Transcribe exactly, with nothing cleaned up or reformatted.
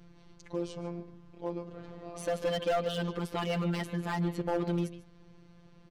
Sastanak je održan u prostorijama mesne zajednice povodom isti.